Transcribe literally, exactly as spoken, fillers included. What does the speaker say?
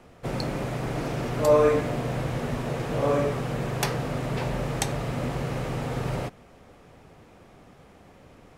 Ơi. Ơi.